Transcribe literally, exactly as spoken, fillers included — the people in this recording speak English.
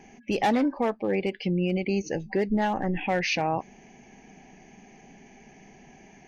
The unincorporated communities of Goodnow and Harshaw